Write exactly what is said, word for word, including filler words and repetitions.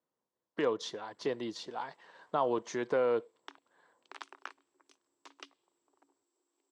build 起来，建立起来。那我觉得